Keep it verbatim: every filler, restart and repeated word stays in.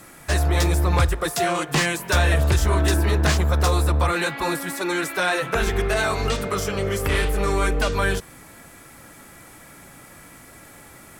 Меня не сломать и по силу идею стали. Что чего в детстве мне так не хватало, за пару лет полностью все наверстали. Даже когда я умру, ты прошу не грусти, это новый этап моей жизни.